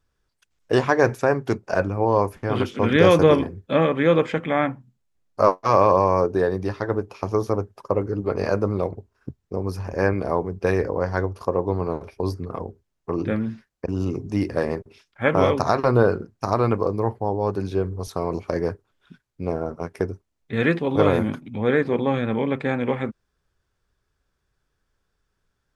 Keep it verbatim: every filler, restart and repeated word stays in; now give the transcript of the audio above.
اي حاجه تفهم تبقى اللي هو فيها الر- نشاط جسدي الرياضة يعني. اه الرياضة بشكل عام. اه اه اه آه، دي يعني دي حاجه بتحسسها، بتخرج البني ادم لو لو زهقان او متضايق او اي حاجه، بتخرجه من الحزن او ال- تمام. الضيقه يعني. حلو أوي. فتعالى ن... تعالى نبقى نروح مع بعض الجيم مثلا ولا حاجه، ن... كده. يا ريت ايه والله. رايك؟ يا ريت والله، أنا بقول لك يعني الواحد